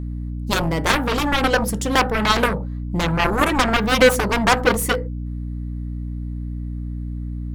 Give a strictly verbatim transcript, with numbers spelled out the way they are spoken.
என்னதான் வெளிமாநிலம் சுற்றுலா போனாலும் நம்ம ஊரு நம்ம வீடு சுகம்தான் பெருசு.